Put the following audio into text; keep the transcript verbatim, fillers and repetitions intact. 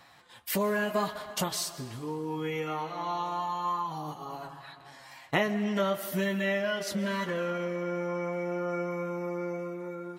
Forever trusting who we are, and nothing else matters.